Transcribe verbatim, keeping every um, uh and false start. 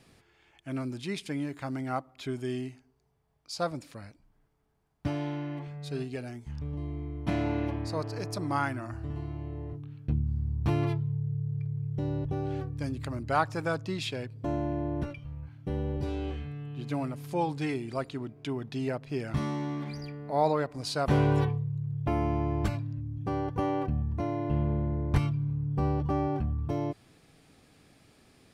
And on the G string, you're coming up to the seventh fret. So you're getting, so it's, it's a minor. Then you're coming back to that D shape. You're doing a full D, like you would do a D up here, all the way up on the seventh.